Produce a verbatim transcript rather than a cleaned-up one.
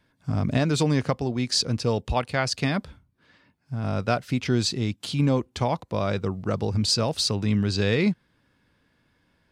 Um, and there's only a couple of weeks until Podcast Camp. Uh, that features a keynote talk by the rebel himself, Salim Rezaei.